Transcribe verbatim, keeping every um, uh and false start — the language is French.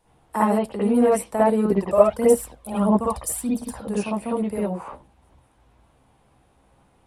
Avec l'Universitario de Deportes, il remporte six titres de champion du Pérou.